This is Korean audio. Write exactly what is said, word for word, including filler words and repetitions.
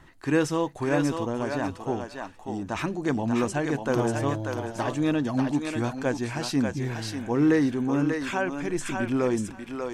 그래서 고향에 그래서 돌아가지, 고향에 않고, 돌아가지 않고 이, 나 한국에 머물러 살겠다고 해서 나중에는 영국 귀화까지 하신, 하신 원래 이름은 원래 칼 페리스 밀러인